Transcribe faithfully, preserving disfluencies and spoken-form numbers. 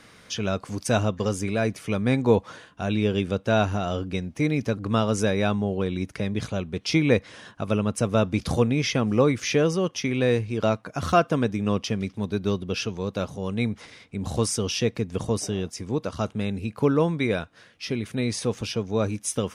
של הקבוצה הברזילאית פלמנגו על יריבתה הארגנטינית. הגמר הזה היה אמור להתקיים בכלל בצ'ילה, אבל המצב הביטחוני שם לא אפשר זאת. צ'ילה היא רק אחת המדינות שמתמודדות בשבועות האחרונים עם חוסר שקט וחוסר יציבות. אחת מהן היא קולומביה, שלפני סוף השבוע הצטרפה